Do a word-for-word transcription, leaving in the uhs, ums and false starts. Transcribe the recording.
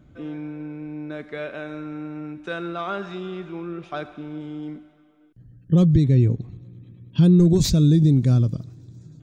إنك أنت العزيز الحكيم. ربي قيو هنغو سلدين قالدا